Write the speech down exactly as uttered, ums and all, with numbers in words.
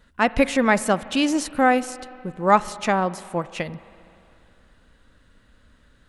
I picture myself Jesus Christ with Rothschild's fortune.